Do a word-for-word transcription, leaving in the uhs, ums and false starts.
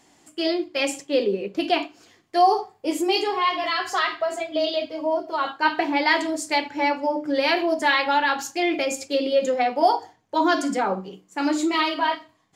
Skill test के लिए, ठीक है। तो इसमें जो है अगर आप साठ परसेंट ले लेते हो तो आपका पहला जो स्टेप है वो क्लियर हो जाएगा और आप स्किल टेस्ट के लिए जो है वो पहुंच जाओगे। समझ में आई बात?